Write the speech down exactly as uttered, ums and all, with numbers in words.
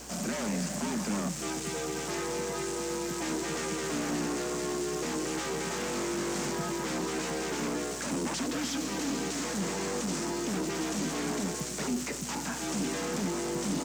tres, cuatro. ¿Vosotros?